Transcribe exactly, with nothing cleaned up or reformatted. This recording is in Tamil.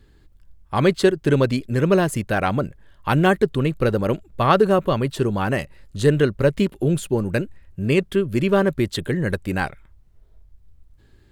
அமைச்சர் திருமதி நிர்மலா சீதாராமன், அந்நாட்டு துணைப் பிரதமரும், பாதுகாப்பு அமைச்சருமான ஜெனரல் பிரதீப் ஊங்ஸ்வோனுடன் நேற்று விரிவான பேச்சுக்கள் நடத்தினார்.